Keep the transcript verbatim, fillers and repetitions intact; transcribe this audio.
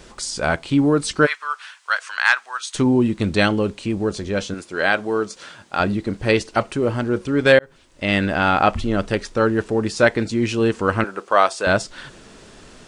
Uh, keyword scraper, right from AdWords tool. You can download keyword suggestions through AdWords. Uh, you can paste up to one hundred through there, and uh, up to, you know, it takes thirty or forty seconds usually for one hundred to process.